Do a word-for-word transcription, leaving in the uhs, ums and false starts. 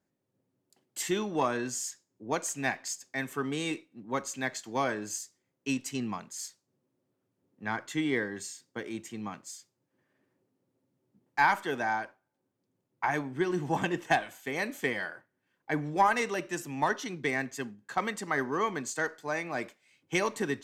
Two was, what's next? And for me, what's next was eighteen months. Not two years, but eighteen months. After that, I really wanted that fanfare. I wanted like this marching band to come into my room and start playing like Hail to the